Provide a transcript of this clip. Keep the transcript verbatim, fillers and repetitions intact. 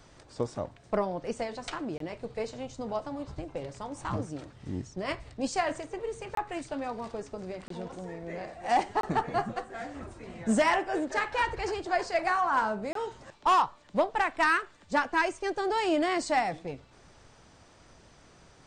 Só sal. Pronto, isso aí eu já sabia, né? Que o peixe a gente não bota muito tempero, é só um salzinho. Isso. Né? Michele, você sempre, sempre aprende também alguma coisa quando vem aqui junto comigo, né? É. Zero cozinha. Tinha quieto que a gente vai chegar lá, viu? Ó, vamos pra cá. Já tá esquentando aí, né, chefe?